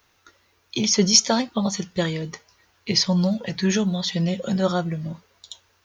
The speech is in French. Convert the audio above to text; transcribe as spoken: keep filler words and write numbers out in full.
Il se distingue pendant cette période, et son nom est toujours mentionné honorablement.